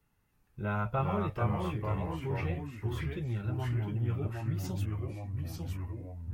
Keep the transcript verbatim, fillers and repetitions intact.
La parole est à Monsieur Eric Fauget, pour soutenir l'amendement numéro huit cent zéro.